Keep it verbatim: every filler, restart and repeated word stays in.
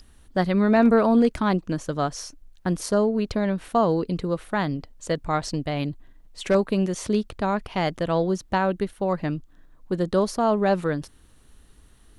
Let him remember only kindness of us, and so we turn a foe into a friend, said Parson Bain, stroking the sleek dark head that always bowed before him with a docile reverence.